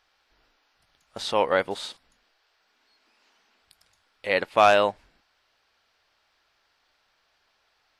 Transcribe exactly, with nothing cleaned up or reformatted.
Assault rifles. Add a file.